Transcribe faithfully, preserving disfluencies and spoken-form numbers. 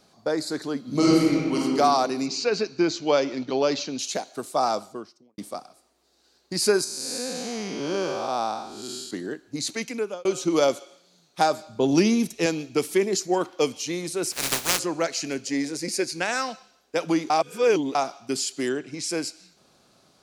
basically moving with God. And he says it this way in Galatians chapter five, verse twenty-five. He says, Spirit. He's speaking to those who have, have believed in the finished work of Jesus and the resurrection of Jesus. He says, now that we have the Spirit, he says,